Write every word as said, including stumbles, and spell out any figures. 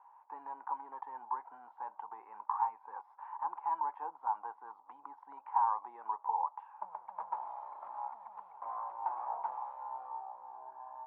The Indian community in Britain said to be in crisis. I'm Ken Richards, and this is B B C Caribbean Report.